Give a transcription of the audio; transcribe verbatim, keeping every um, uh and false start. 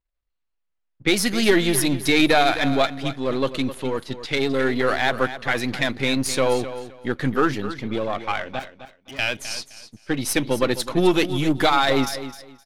Basically, you're using data and what people are looking for to tailor your advertising campaign so your conversions can be a lot higher. That, yeah, it's pretty simple, but it's cool that you guys